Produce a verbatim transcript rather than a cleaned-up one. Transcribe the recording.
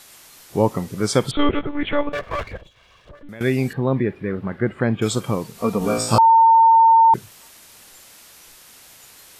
Welcome to this episode of the We Travel There podcast. I'm in Medellin, Colombia today with my good friend Joseph Hogue of the Let's Talk.